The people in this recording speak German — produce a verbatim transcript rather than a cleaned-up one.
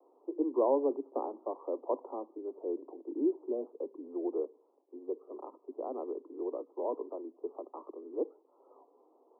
Im Browser gibt es da einfach äh, podcast-helden.de slash Episode sechsundachtzig ein, also Episode als Wort und dann die Ziffern acht und sechs.